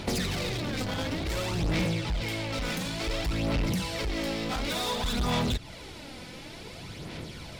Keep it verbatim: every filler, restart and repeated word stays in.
I'm going home.